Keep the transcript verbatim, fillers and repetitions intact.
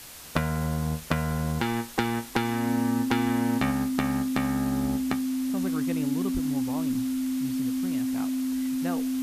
Sounds like we're getting a little bit more volume using the preamp out. Now,